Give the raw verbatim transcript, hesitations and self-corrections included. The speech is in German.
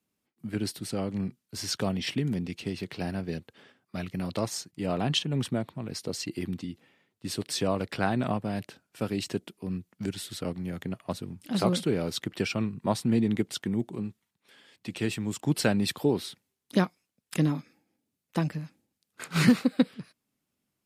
würdest du sagen, es ist gar nicht schlimm, wenn die Kirche kleiner wird, weil genau das ihr Alleinstellungsmerkmal ist, dass sie eben die, die soziale Kleinarbeit verrichtet, und würdest du sagen, ja genau, also, also sagst du ja, es gibt ja schon, Massenmedien gibt es genug und die Kirche muss gut sein, nicht groß. Ja, genau. Danke.